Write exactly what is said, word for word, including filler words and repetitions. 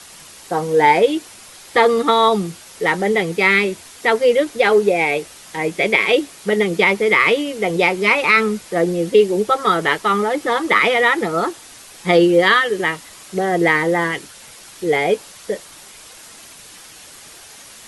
Còn lễ tân hôn là bên đàn trai sau khi rước dâu về sẽ đãi, bên đàn trai sẽ đãi đàn gia gái ăn, rồi nhiều khi cũng có mời bà con lối xóm đãi ở đó nữa. Thì đó là là là, là lễ